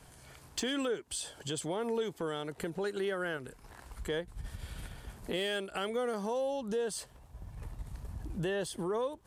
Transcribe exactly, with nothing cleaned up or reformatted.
two loops, just one loop around it, completely around it, okay? And I'm going to hold this, this rope